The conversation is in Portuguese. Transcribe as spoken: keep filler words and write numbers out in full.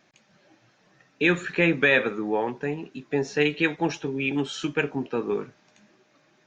Eu fiquei bêbado ontem e pensei que eu construí um supercomputador.